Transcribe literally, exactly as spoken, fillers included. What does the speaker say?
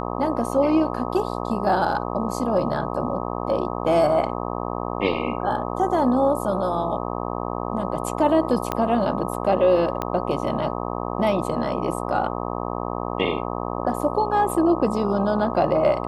なんかそういう駆け引きが面白いなと思っていて、ええ、なんかただのその、なんか力と力がぶつかるわけじゃな、ないじゃないですか。ええ、なんかそこがすごく自分の中で